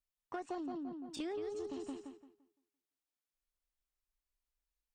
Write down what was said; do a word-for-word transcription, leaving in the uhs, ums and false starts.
午前じゅうにじです。